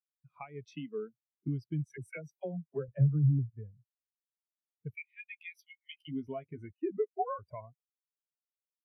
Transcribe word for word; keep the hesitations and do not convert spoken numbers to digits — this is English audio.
high achiever who has been successful wherever he has been. If I had to guess what Mickey was like as a kid before our talk,